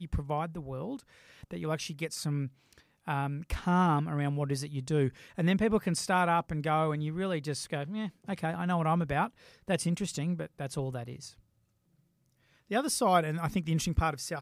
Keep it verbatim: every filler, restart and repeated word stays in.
you provide the world, that you'll actually get some um, calm around what it is that you do. And then people can start up and go, and you really just go, yeah, okay, I know what I'm about. That's interesting, but that's all that is. The other side, and I think the interesting part of South